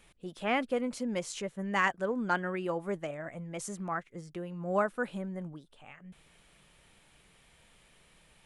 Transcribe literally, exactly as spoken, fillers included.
He can't get into mischief in that little nunnery over there, and Missus March is doing more for him than we can.